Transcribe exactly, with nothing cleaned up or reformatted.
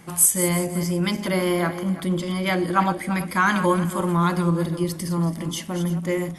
così, mentre appunto ingegneria, il ramo più meccanico o informatico per dirti sono principalmente